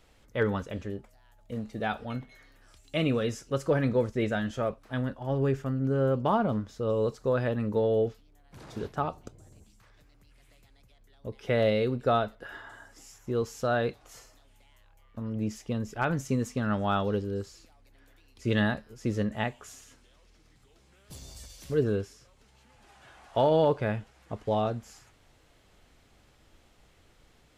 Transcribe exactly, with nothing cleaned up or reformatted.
everyone's entered into that one. Anyways, let's go ahead and go over to today's item shop. I went all the way from the bottom, so let's go ahead and go to the top. Okay, we got Steel Sight. Some of these skins. I haven't seen this skin in a while. What is this? Season, Season X. What is this? Oh, okay. Applauds.